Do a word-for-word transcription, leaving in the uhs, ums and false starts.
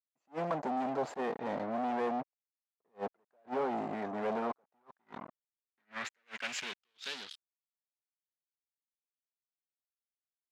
siguen manteniéndose en un nivel eh, precario y el nivel educativo que no está al alcance de todos ellos.